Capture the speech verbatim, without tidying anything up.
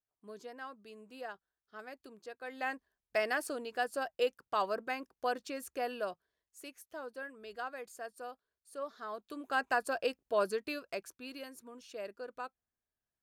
म्हजें नांव बिंदिया हांवें तुमचे कडल्यान पॅनासोनीकाचो एक पावर बँक परचेज केल्लो सिक्स थावजंड मेगावॉट्साचो सो हांव तुमकां ताचो एक पॉजिटीव एक्सपिरियन्स म्हूण शेयर करपाक